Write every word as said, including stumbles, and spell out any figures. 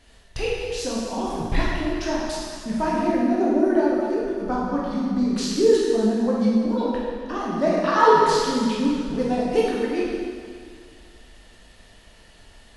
Take yourself off and pack your traps. If I hear another word out of you about what you will be excused from and what you won't, I lay, I'll excuse you with that hickory